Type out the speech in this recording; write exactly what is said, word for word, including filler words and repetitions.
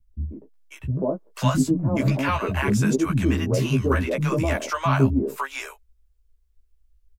Plus, you can count on access to a committed team ready to go the extra mile for you.